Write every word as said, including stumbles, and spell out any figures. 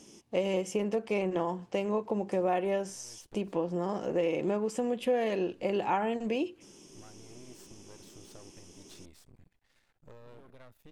Eh, siento que no, tengo como que varios tipos, ¿no? De, me gusta mucho el, el R and B.